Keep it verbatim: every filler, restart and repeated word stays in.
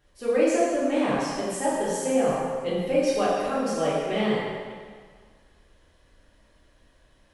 So raise up the mast and set the sail and face what comes like men.